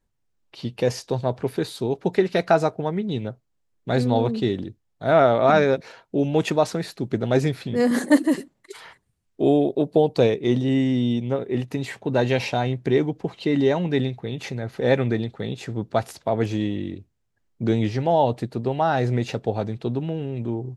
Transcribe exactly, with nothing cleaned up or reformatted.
que quer se tornar professor porque ele quer casar com uma menina mais nova que Hum. ele. Ah, ah, é, o motivação estúpida, mas enfim. O, o ponto é, ele, não, ele tem dificuldade de achar emprego porque ele é um delinquente, né? Era um delinquente, participava de gangues de moto e tudo mais, metia porrada em todo mundo.